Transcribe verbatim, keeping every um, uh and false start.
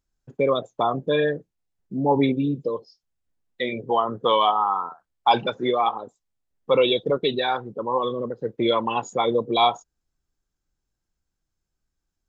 ser bastante moviditos en cuanto a altas y bajas, pero yo creo que ya, si estamos hablando de una perspectiva más largo plazo,